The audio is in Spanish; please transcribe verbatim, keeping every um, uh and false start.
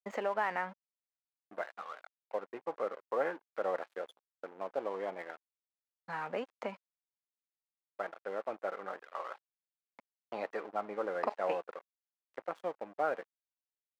se lo ganan. Bueno, bueno, cortico, pero cruel, pero gracioso. No te lo voy a negar. Ah, ¿viste? Bueno, te voy a contar uno yo ahora. En este, un amigo le va a decir a otro: ¿qué pasó, compadre?